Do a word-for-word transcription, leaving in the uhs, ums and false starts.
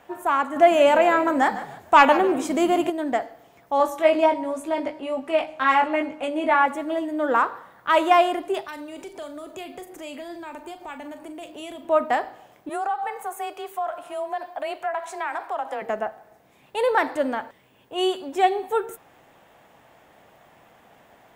സാധ്യത ഏറെയാണെന്ന് പഠനം വിശദീകരിക്കുന്നുണ്ട്. Australia, New Zealand, U K, Ireland എന്നീ രാജ്യങ്ങളിൽ നിന്നുള്ള അയ്യായിരത്തി അഞ്ഞൂറ്റി തൊണ്ണൂറ്റി എട്ട് സ്ത്രീകളിൽ നടത്തിയ പഠനത്തിന്റെ ഈ report European society for human reproduction ആണ് പുറത്തുവിട്ടത്. ഇനി മറ്റൊന്ന്, ഈ ജങ്ക് ഫുഡ്